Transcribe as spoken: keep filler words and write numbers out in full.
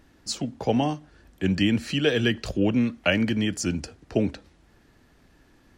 Zug, in den viele Elektroden eingenäht sind. Punkt.